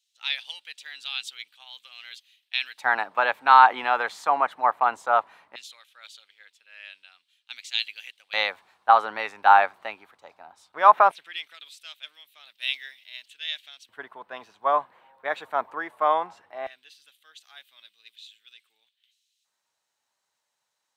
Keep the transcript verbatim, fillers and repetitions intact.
I hope it turns on so we can call the owners and return it. But if not, you know, there's so much more fun stuff in store for us over here today, and um, I'm excited to go hit the wave. That was an amazing dive. Thank you for taking us. We all found some pretty incredible stuff. Everyone found a banger, and today I found some pretty cool things as well. We actually found three phones, and this is the first iPhone, I believe, which is really cool.